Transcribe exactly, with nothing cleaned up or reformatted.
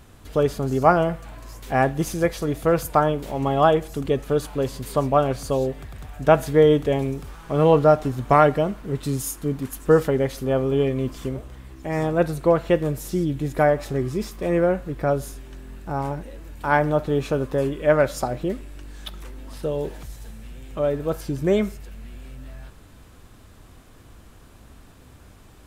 Place on the banner, and this is actually first time on my life to get first place in some banners, so that's great. And on all of that is Bargan, which is, dude, it's perfect actually. I will really need him. And let us go ahead and see if this guy actually exists anywhere, because uh, I'm not really sure that I ever saw him. So, alright, what's his name?